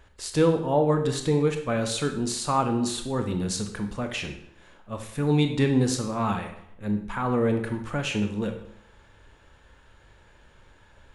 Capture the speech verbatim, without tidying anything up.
Still, all were distinguished by a certain sodden swarthiness of complexion, a filmy dimness of eye, and pallor and compression of lip.